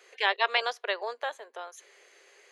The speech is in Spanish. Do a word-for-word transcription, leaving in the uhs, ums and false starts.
Que haga menos preguntas, entonces.